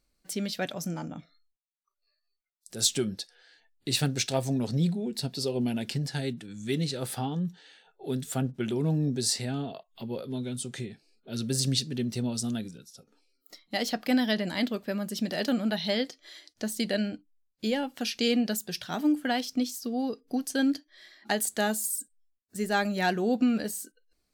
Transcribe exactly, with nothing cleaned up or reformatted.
ziemlich weit auseinander. Das stimmt. Ich fand Bestrafung noch nie gut, habe das auch in meiner Kindheit wenig erfahren und fand Belohnungen bisher aber immer ganz okay. Also bis ich mich mit dem Thema auseinandergesetzt habe. Ja, ich habe generell den Eindruck, wenn man sich mit Eltern unterhält, dass die dann eher verstehen, dass Bestrafungen vielleicht nicht so gut sind, als dass sie sagen, ja, Loben ist